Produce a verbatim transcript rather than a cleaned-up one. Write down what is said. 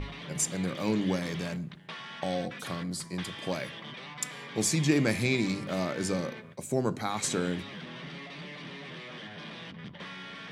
and in their own way then all comes into play. Well, C J Mahaney uh, is a, a former pastor, and